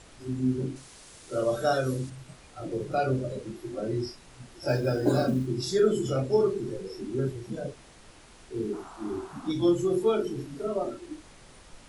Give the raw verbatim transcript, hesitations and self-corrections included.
trabajaron, aportaron para que este país salga adelante, hicieron sus aportes a la seguridad social, eh, eh, y con su esfuerzo, su trabajo,